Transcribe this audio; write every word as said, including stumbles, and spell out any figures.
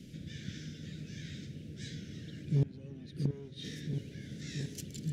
Here's all these crows.